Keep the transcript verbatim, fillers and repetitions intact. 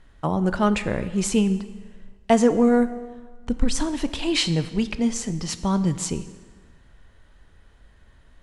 On the contrary, he seemed, as it were, the personification of weakness and despondency.